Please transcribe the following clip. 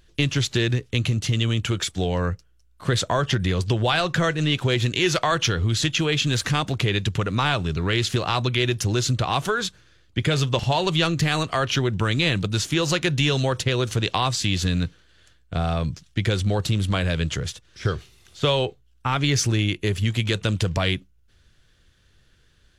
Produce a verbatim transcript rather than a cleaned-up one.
interested in continuing to explore Chris Archer deals. The wild card in the equation is Archer, whose situation is complicated, to put it mildly. The Rays feel obligated to listen to offers because of the haul of young talent Archer would bring in, but this feels like a deal more tailored for the offseason um, because more teams might have interest. Sure. So, obviously, if you could get them to bite